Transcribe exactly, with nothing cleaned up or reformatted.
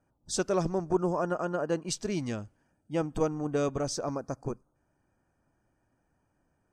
setelah membunuh anak-anak dan isterinya, Yam Tuan Muda berasa amat takut.